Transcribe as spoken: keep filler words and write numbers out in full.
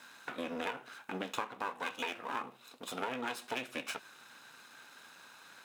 in there, and we'll talk about that later on. It's a very nice play feature.